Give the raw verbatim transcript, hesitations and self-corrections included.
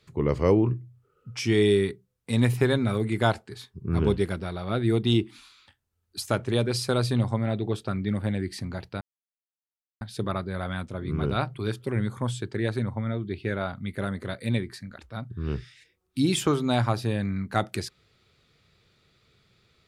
Εύκολα φάουλ. Και δεν ήθελε να δω και κάρτες, ναι. από ό,τι κατάλαβα, διότι στα τρία τέσσερα συνεχόμενα του Κωνσταντίνοφ έδειξε κάρτα σε παρατεραμένα τραβήγματα. Ναι. Του δεύτερου ημίχρονου σε τρία συνεχόμενα του Τεχέρα μικρά μικρά έδειξε κάρτα. Ναι. Ίσως να έχασε κάποιες